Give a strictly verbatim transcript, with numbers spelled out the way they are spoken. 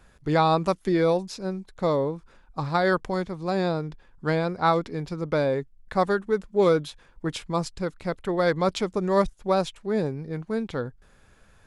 Beyond the fields and cove, a higher point of land ran out into the bay, covered with woods which must have kept away much of the northwest wind in winter.